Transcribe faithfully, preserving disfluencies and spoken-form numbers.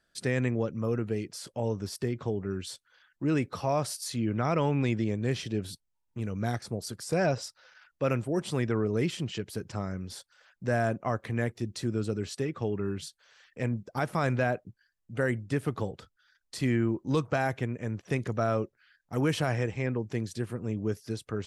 understanding what motivates all of the stakeholders really costs you not only the initiative's, you know, maximal success, but unfortunately the relationships at times that are connected to those other stakeholders. And I find that very difficult to look back and, and think about, I wish I had handled things differently with this person